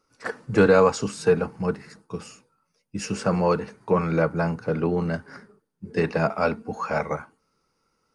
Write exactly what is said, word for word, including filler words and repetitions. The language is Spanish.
Lloraba sus celos moriscos y sus amores con la blanca luna de la Alpujarra.